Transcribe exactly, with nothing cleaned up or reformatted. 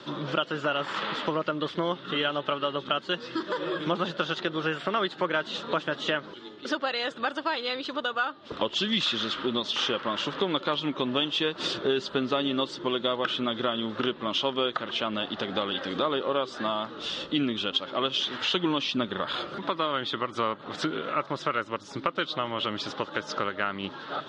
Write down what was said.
wracać zaraz z powrotem do snu i rano, prawda, do pracy. Można się troszeczkę dłużej zastanowić, pograć, pośmiać się. Super jest, bardzo fajnie, mi się podoba. Oczywiście, że noc sprzyja planszówką. Na każdym konwencie spędzanie nocy polega właśnie na graniu w gry planszowe, karciane itd., itd. oraz na innych rzeczach, ale w szczególności na grach. Podoba mi się bardzo, atmosfera jest bardzo sympatyczna, możemy się spotkać z kolegami,